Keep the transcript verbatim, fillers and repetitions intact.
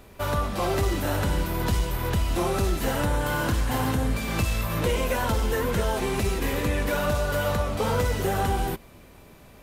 본다 본다 네가 없는 거리를 걸어본다.